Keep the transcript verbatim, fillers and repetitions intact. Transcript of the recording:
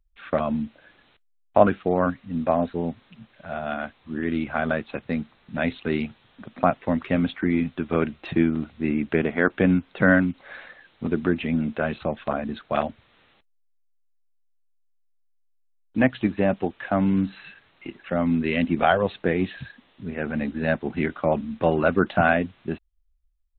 from Polyfor in Basel uh, really highlights, I think, nicely the platform chemistry devoted to the beta hairpin turn with a bridging disulfide as well. Next example comes from the antiviral space. We have an example here called bulevirtide. This